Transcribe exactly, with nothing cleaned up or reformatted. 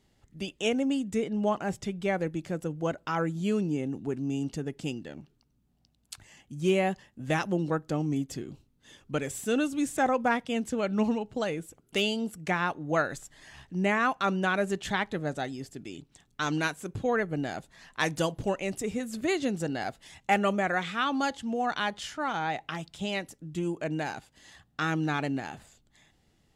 The enemy didn't want us together because of what our union would mean to the kingdom. Yeah, that one worked on me too. But as soon as we settled back into a normal place, things got worse. Now I'm not as attractive as I used to be. I'm not supportive enough. I don't pour into his visions enough. And no matter how much more I try, I can't do enough. I'm not enough.